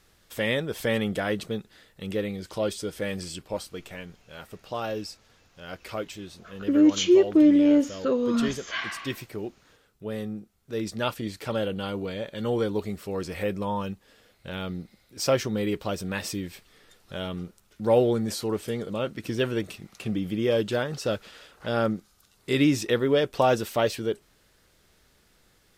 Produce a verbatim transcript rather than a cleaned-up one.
fan, the fan engagement, and getting as close to the fans as you possibly can uh, for players, uh, coaches, and everyone involved in the N F L. But geez, it, it's difficult when these nuffies come out of nowhere and all they're looking for is a headline. Um, social media plays a massive um, role in this sort of thing at the moment because everything can, can be video, Jane. So um, it is everywhere. Players are faced with it